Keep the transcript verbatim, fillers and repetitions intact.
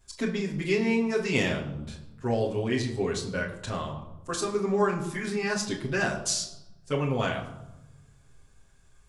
This could be the beginning of the end, drawled a lazy voice in the back of Tom, for some of the more enthusiastic cadets. Someone laughed.